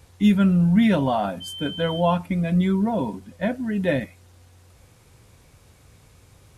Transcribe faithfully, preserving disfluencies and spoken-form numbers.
even realize that they're walking a new road every day.